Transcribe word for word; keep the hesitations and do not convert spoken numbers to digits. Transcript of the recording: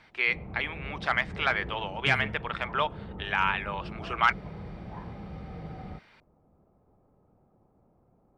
que hay mucha mezcla de todo. Obviamente, por ejemplo, la, los musulmanes